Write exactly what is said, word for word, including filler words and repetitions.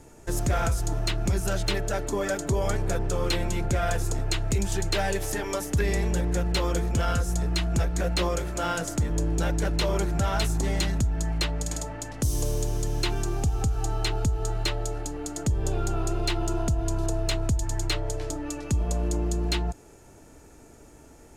Сказку мы зажгли такой огонь, который не гаснет. Им сжигали все мосты, на которых нас нет, на которых нас нет, на которых нас нет.